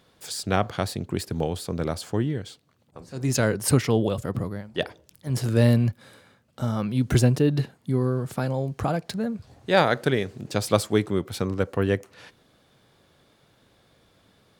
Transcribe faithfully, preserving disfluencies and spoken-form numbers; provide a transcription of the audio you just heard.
Snap has increased the most in the last four years. So these are social welfare programs. Yeah. And so then um, you presented your final product to them? Yeah, actually, just last week we presented the project.